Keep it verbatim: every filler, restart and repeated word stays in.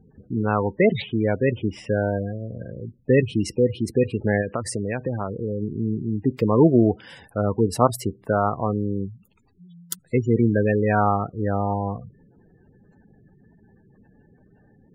nagu PERHi ja PERHis, PERHis, PERHis, PERHis me tahtsime jah teha pikema lugu, kuidas arstid on esirindadel ja, ja